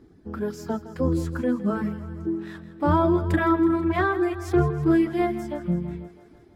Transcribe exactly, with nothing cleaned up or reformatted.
Краса кто скрывает, по утрам румяный теплый ветер